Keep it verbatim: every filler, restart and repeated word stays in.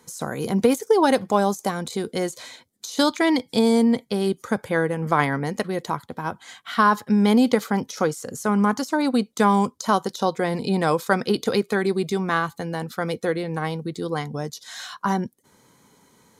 Sorry. And basically what it boils down to is children in a prepared environment that we had talked about have many different choices. So in Montessori, we don't tell the children, you know, from eight to eight thirty, we do math. And then from eight thirty to nine, we do language. Um,